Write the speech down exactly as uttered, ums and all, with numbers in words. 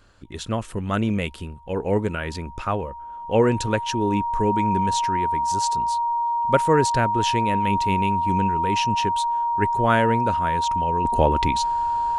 is not for money-making or organizing power or intellectually probing the mystery of existence, but for establishing and maintaining human relationships requiring the highest moral qualities.